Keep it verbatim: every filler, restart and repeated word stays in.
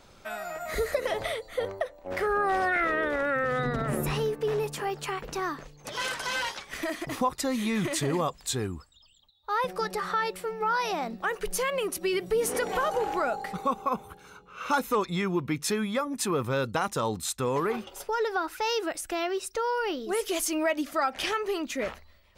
Save me, Little Red Tractor. What are you two up to? I've got to hide from Ryan. I'm pretending to be the Beast of Bubblebrook. Oh, I thought you would be too young to have heard that old story. It's one of our favourite scary stories. We're getting ready for our camping trip.